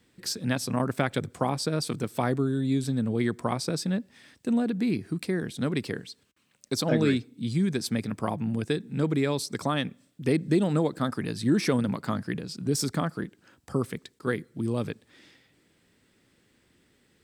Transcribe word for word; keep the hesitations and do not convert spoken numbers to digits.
and that's an artifact of the process, of the fiber you're using and the way you're processing it, then let it be. Who cares? Nobody cares. It's only you that's making a problem with it. Nobody else, the client, they they don't know what concrete is. You're showing them what concrete is. This is concrete. Perfect. Great. We love it.